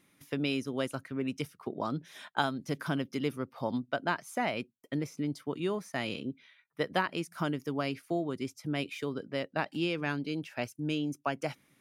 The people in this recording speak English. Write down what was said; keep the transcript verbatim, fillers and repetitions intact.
for me is always like a really difficult one um, to kind of deliver upon. But that said, and listening to what you're saying, that that is kind of the way forward, is to make sure that the, that year-round interest means by definition